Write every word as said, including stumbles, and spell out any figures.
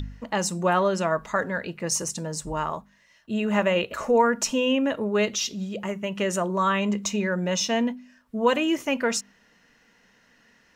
as well as our partner ecosystem as well. You have a core team, which I think is aligned to your mission. What do you think are